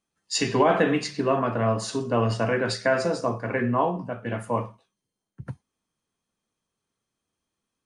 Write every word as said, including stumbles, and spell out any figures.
Situat a mig quilòmetre al sud de les darreres cases del carrer Nou de Perafort.